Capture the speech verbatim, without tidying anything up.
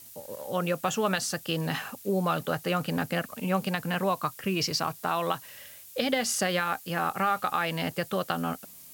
on jopa Suomessakin uumoiltu, että jonkinnäköinen, jonkinnäköinen ruokakriisi saattaa olla edessä ja, ja raaka-aineet ja tuotannon